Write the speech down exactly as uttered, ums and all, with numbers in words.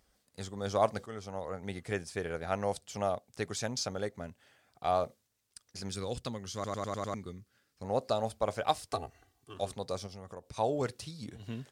eins og eins og Arnar Gunnlaugsson á mikið kredit fyrir því hann oft svona tekur sensa með leikmenn að til dæmis þegar Óttar Magnús var var þá notaði hann oft bara fyrir aftanan mm-hmm. oft notaði svona svona eitthvað power tíu mm-hmm.